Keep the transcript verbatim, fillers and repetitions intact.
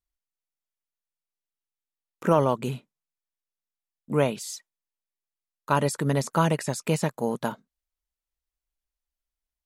Prologi. Grace. kahdeskymmeneskahdeksas kesäkuuta.